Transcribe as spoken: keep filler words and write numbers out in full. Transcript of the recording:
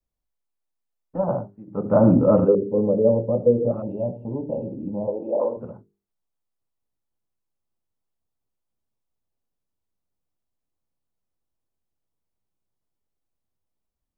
Ya, sí, total, lo- formaríamos parte de esa realidad absoluta y, y no habría otra.